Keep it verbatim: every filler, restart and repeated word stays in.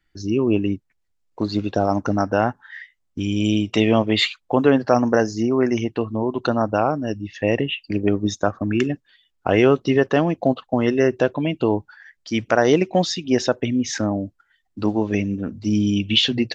Brasil, ele inclusive está lá no Canadá. E teve uma vez que, quando eu ainda estava no Brasil, ele retornou do Canadá, né, de férias, ele veio visitar a família. Aí eu tive até um encontro com ele, ele até comentou que para ele conseguir essa permissão do governo de visto de